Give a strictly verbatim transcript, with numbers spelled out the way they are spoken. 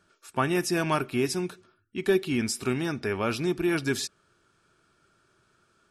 в понятие маркетинг и какие инструменты важны прежде всего.